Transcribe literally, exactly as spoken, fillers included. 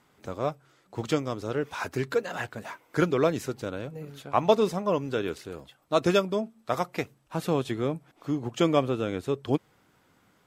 다가 국정감사를 받을 거냐 말 거냐 그런 논란이 있었잖아요. 네, 그렇죠. 안 받아도 상관없는 자리였어요. 그렇죠. 나 대장동 나갈게 하서 지금 그 국정감사장에서 돈